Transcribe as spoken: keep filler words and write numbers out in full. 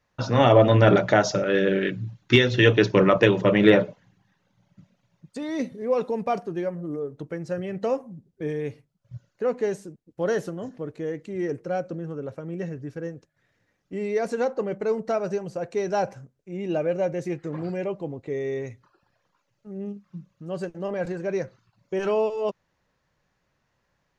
¿no? Abandonar la casa. Eh, pienso yo que es por el apego familiar. Sí, igual comparto, digamos, lo- tu pensamiento. Eh, creo que es por eso, ¿no? Porque aquí el trato mismo de la familia es diferente. Y hace rato me preguntabas, digamos, a qué edad. Y la verdad, decirte un número como que, mm, no sé, no me arriesgaría. Pero